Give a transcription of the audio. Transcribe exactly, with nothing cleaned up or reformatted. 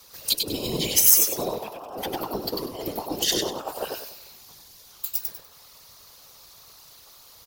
lindíssimo, quando continuava.